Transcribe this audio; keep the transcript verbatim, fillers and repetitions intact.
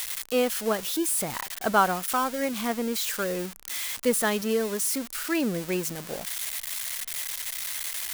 If what he said about our Father in heaven is true, this ideal is supremely reasonable.